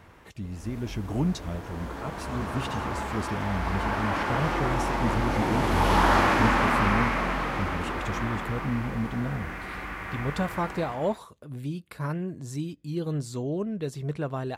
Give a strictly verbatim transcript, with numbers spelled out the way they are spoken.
die seelische Grundhaltung absolut wichtig ist fürs Lernen. Wenn ich in einer stark belasteten seelischen Grundhaltung nicht befinde, dann habe ich echte Schwierigkeiten mit dem Lernen. Die Mutter fragt ja auch, wie kann sie ihren Sohn, der sich mittlerweile